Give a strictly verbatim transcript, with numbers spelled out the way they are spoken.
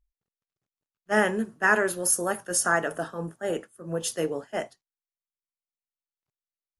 Then, batters will select the side of the home plate from which they will hit.